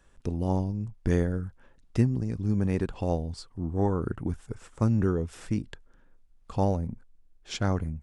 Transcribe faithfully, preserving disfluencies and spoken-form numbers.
The long, bare, dimly illuminated halls roared with the thunder of feet, calling, shouting.